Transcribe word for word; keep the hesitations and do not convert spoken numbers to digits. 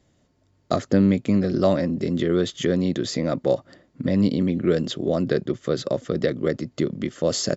after making the long and dangerous journey to Singapore many immigrants wanted to first offer their gratitude before settling